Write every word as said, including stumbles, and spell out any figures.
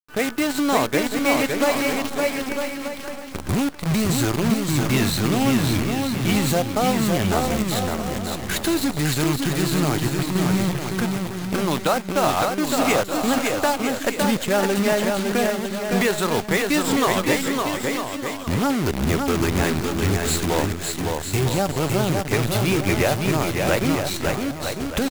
Без ног, без ног, вот безрукий, безногий и заполнено. Что за безрукий, безногий? Ну да, да, свет, свет, отвечала нянечка. Безрукий, безногий. Надо мне было нянь слов, и я бывала, как в двери, окно,